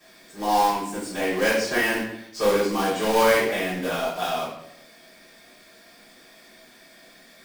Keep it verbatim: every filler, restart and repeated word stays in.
long Cincinnati Reds fan, so it is my joy and uh, uh,